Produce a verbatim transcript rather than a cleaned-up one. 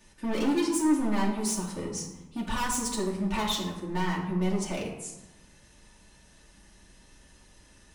From the egotism of the man who suffers, he passes to the compassion of the man who meditates.